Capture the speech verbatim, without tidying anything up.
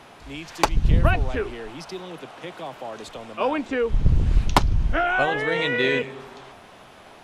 Needs to be careful right, right here. He's dealing with a pickoff artist on the mound. oh and two. Well, it's ringing, dude.